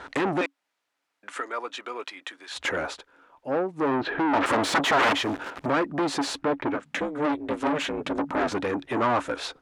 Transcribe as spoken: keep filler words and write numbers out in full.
and they from eligibility to this trust. All those who, from situation, might be suspected of too great devotion to the President in office.